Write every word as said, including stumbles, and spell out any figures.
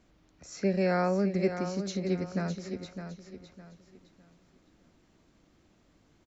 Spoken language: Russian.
сериалы две тысячи девятнадцать